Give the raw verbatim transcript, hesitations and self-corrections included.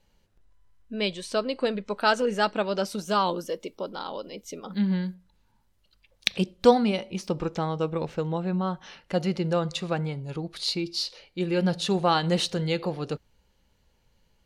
međusobni kojim bi pokazali zapravo da su zauzeti pod navodnicima. Mm-hmm. I to mi je isto brutalno dobro u filmovima, kad vidim da on čuva njen rupčić ili ona čuva nešto njegovo dok